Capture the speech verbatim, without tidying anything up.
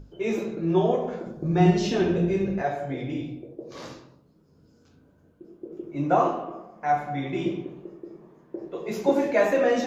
is not mentioned in F B D. In the F B D. तो इसको फिर कैसे मेंशन